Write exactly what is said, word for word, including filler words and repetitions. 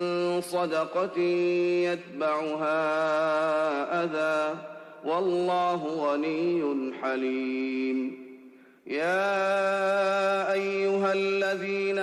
صدقة يتبعها أذى والله غني حليم. يا أيها الذين